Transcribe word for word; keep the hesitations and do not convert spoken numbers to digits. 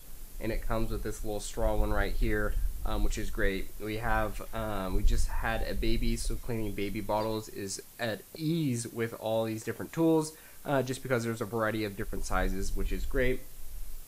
and it comes with this little straw one right here, um, which is great. We have um, we just had a baby, so cleaning baby bottles is at ease with all these different tools, uh, just because there's a variety of different sizes, which is great.